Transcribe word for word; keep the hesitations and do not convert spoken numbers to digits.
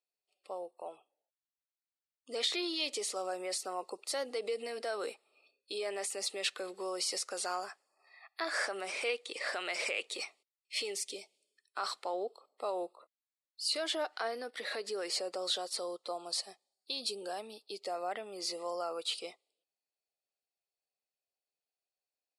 пауком. Дошли и эти слова местного купца до бедной вдовы, и она с насмешкой в голосе сказала: «Ах, хамехеки, хамехеки!» Финский: «Ах, паук, паук!» Все же Айно приходилось одолжаться у Томаса и деньгами, и товарами из его лавочки.